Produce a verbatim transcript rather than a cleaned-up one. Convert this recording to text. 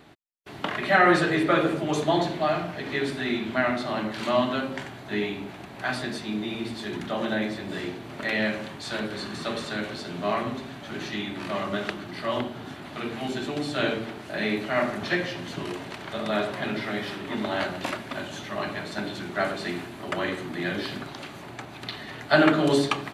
The carrier is, is both a force multiplier. It gives the maritime commander the assets he needs to dominate in the air, surface and subsurface environment to achieve environmental control. But of course it's also a power projection tool that allows penetration inland uh, to strike at centres of gravity away from the ocean. And of course